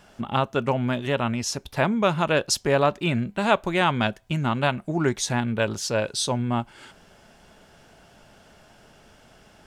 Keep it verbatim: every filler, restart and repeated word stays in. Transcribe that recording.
att de redan i september hade spelat in det här programmet innan den olyckshändelse som